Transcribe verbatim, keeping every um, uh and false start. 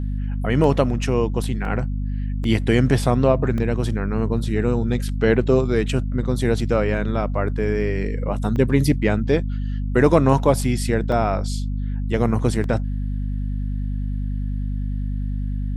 A mí me gusta mucho cocinar y estoy empezando a aprender a cocinar. No me considero un experto, de hecho me considero así todavía en la parte de bastante principiante, pero conozco así ciertas, ya conozco ciertas